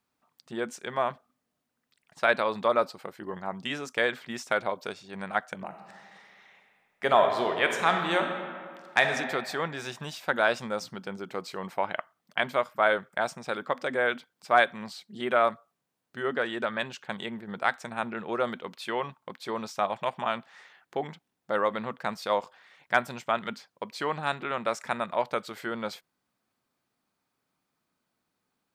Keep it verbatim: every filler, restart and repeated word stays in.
die jetzt immer zweitausend Dollar zur Verfügung haben. Dieses Geld fließt halt hauptsächlich in den Aktienmarkt. Genau, so, jetzt haben wir eine Situation, die sich nicht vergleichen lässt mit den Situationen vorher. Einfach weil erstens Helikoptergeld, zweitens jeder Bürger, jeder Mensch kann irgendwie mit Aktien handeln oder mit Optionen. Option ist da auch nochmal ein Punkt. Bei Robinhood kannst du auch ganz entspannt mit Optionen handeln und das kann dann auch dazu führen, dass